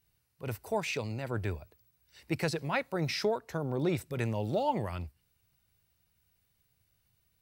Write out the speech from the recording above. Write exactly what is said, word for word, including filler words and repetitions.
But of course you'll never do it, because it might bring short-term relief, but in the long run,